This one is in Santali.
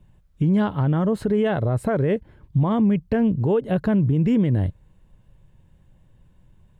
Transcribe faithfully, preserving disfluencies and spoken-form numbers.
ᱤᱧᱟᱹᱜ ᱟᱱᱟᱨᱚᱥ ᱨᱮᱭᱟᱜ ᱨᱟᱥᱟ ᱨᱮ ᱢᱟ ᱢᱤᱫᱴᱟᱝ ᱜᱚᱡ ᱟᱠᱟᱱ ᱵᱤᱸᱫᱤ ᱢᱮᱱᱟᱭ ᱾